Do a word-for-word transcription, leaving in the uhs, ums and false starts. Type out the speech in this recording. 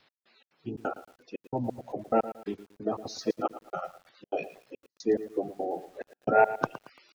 nyina afite inkomoko muri Afurika naho se akaba yarahetse mu Budage.